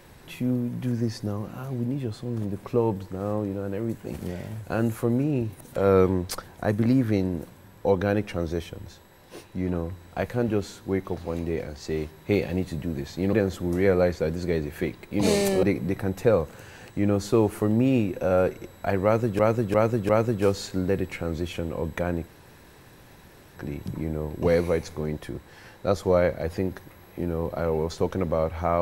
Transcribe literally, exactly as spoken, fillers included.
to do this now. Ah, we need your songs in the clubs now, you know, and everything. Yeah. And for me, um, I believe in organic transitions. You know, I can't just wake up one day and say, hey, I need to do this. You know, audience will realize that this guy is a fake. You know, mm. they, they can tell. You know, so for me, uh, I rather, rather, rather, rather just let it transition organically, you know, wherever it's going to. That's why I think, you know, I was talking about how